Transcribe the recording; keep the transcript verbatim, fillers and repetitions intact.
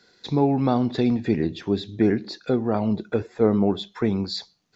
A small mountain village was built around a thermal springs.